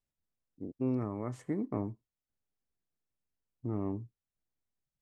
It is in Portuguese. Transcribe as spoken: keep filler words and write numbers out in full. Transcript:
Não, acho que não. Não.